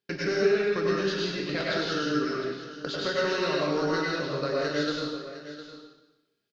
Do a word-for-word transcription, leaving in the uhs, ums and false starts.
contributing for the cancer surgery, especially on organs of the digestive